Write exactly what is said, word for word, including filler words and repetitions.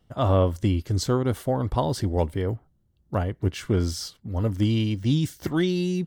of the conservative foreign policy worldview, right, which was one of the the three